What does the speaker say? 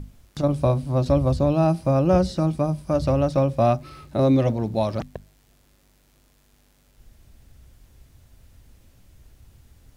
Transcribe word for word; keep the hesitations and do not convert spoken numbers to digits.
Sol, fa, fa, sol, fa, sol, la, fa, la, sol, fa, fa, sol, la, sol, fa. Ara també ho posa.